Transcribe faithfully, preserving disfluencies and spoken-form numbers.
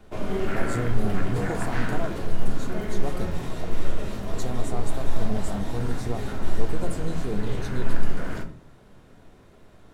ラジオネームみこさんからいただきました。千葉県の方。内山さん、スタッフの皆さん、こんにちは。ろくがつにじゅうににちに